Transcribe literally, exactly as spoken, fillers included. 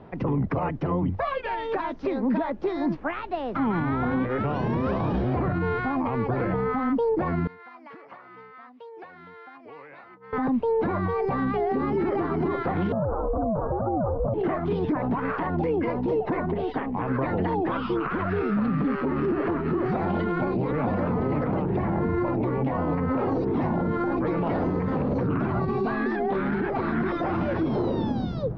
Cartoon, cartoon. Fridays. Cartoon, cartoons, Fridays.